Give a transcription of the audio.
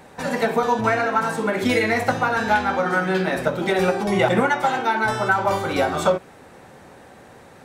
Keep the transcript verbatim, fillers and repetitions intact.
Antes de que el fuego muera lo van a sumergir en esta palangana, bueno no en esta, tú tienes la tuya, en una palangana con agua fría. Nosotros